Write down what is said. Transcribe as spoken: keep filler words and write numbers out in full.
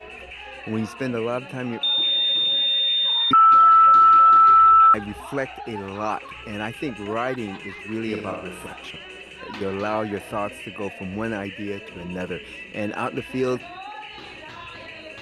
When you spend a lot of time, I reflect a lot, and I think writing is really about reflection. You allow your thoughts to go from one idea to another, and out in the field,